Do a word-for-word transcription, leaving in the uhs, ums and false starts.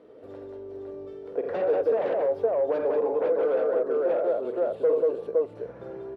The cut itself went a little quicker after the dress was supposed to.